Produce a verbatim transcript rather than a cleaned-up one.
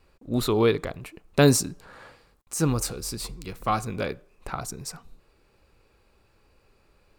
无所谓的感觉。但是这么扯的事情也发生在他身上。